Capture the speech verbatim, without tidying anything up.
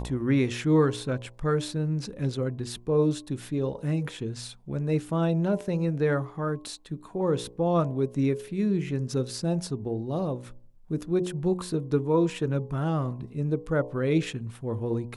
to reassure such persons as are disposed to feel anxious when they find nothing in their hearts to correspond with the effusions of sensible love with which books of devotion abound in the preparation for Holy